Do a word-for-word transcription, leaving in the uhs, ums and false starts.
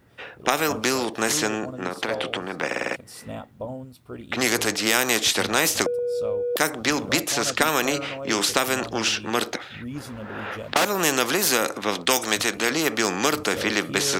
Павел бил отнесен на третото небе. Книгата Деяния четиринайсета, как бил бит с камъни и оставен уж мъртъв. Павел не навлиза в догмите дали е бил мъртъв или без